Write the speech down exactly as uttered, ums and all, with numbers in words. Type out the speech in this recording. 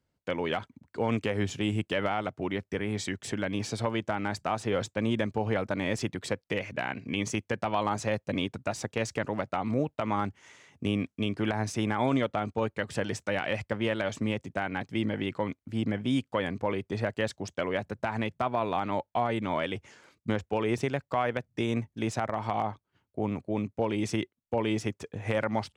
neuvotteluja. On kehysriihi keväällä, budjettiriihi syksyllä, niissä sovitaan näistä asioista, niiden pohjalta ne esitykset tehdään. Niin sitten tavallaan se, että niitä tässä kesken ruvetaan muuttamaan, niin, niin kyllähän siinä on jotain poikkeuksellista. Ja ehkä vielä, jos mietitään näitä viime, viikon, viime viikkojen poliittisia keskusteluja, että tämähän ei tavallaan ole ainoa. Eli myös poliisille kaivettiin lisärahaa, kun, kun poliisi Poliisit hermost,